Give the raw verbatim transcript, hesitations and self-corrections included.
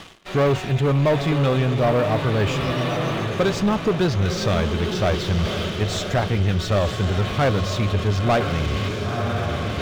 growth into a multi-million dollar operation. But it's not the business side that excites him. It's strapping himself into the pilot seat of his Lightning.